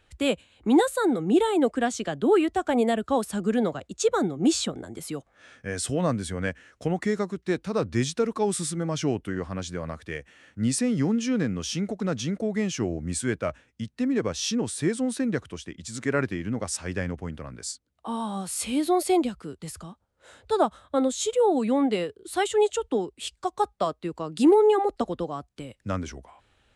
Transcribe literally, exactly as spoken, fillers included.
で、皆さんの未来の暮らしがどう豊かになるかを探るのが一番のミッションなんですよ。えー、そうなんですよね。この計画ってただデジタル化を進めましょうという話ではなくて、にせんよんじゅうねんの深刻な人口減少を見据えた、言ってみれば市の生存戦略として位置づけられているのが最大のポイントなんです。ああ、生存戦略ですか。ただあの資料を読んで最初にちょっと引っかかったっていうか疑問に思ったことがあって。何でしょうか。